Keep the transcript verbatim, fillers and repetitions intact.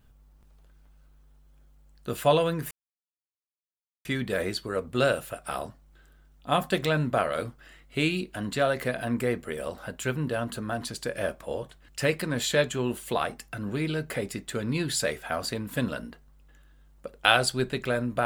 The following few days were a blur for Al. After Glenbarrow, he, Angelica and Gabriel had driven down to Manchester Airport, taken a scheduled flight and relocated to a new safe house in Finland. But as with the Glenbarrow